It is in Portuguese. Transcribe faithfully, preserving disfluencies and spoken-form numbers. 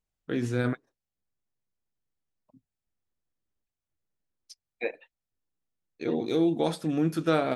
Pois é, mas é, eu, eu gosto muito da,